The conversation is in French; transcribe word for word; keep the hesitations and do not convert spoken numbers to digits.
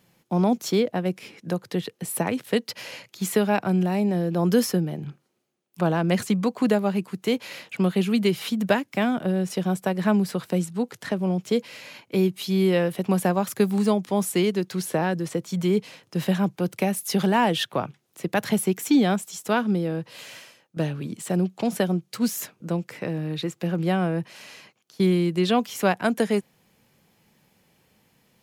en entier avec docteur Seifert, qui sera online dans deux semaines. Voilà, merci beaucoup d'avoir écouté. Je me réjouis des feedbacks hein, euh, sur Instagram ou sur Facebook, très volontiers. Et puis, euh, faites-moi savoir ce que vous en pensez de tout ça, de cette idée de faire un podcast sur l'âge, quoi. C'est pas très sexy, hein, cette histoire, mais euh, bah oui, ça nous concerne tous. Donc, euh, j'espère bien euh, qu'il y ait des gens qui soient intéressés.